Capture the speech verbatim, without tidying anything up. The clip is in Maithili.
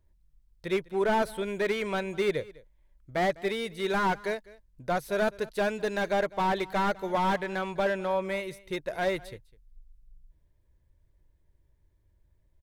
त्रिपुरा सुन्दरी मन्दिर बैतडी जिलाक दसरथचन्द नगरपालिकाक वार्ड नम्बर नओमे स्थित अछि।